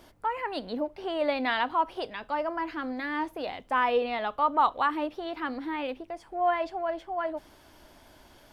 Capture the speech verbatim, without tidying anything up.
ก้อยทำอย่างนี้ทุกทีเลยนะแล้วพอผิดนะก้อยก็มาทำหน้าเสียใจเนี่ยแล้วก็บอกว่าให้พี่ทำให้พี่ก็ช่วยช่วยช่วยทุก